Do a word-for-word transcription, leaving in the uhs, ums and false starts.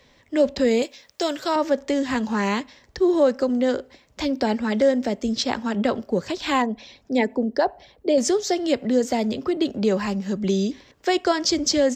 nộp thuế, tồn kho vật tư hàng hóa, thu hồi công nợ, thanh toán hóa đơn và tình trạng hoạt động của khách hàng, nhà cung cấp để giúp doanh nghiệp đưa ra những quyết định điều hành hợp lý. Vậy còn chần chờ